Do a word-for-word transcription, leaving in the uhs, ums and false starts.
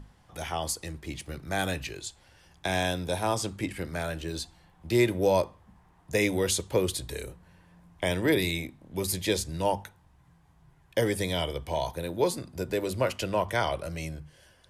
the House impeachment managers. And the House impeachment managers did what they were supposed to do, and really was to just knock everything out of the park. And it wasn't that there was much to knock out. I mean,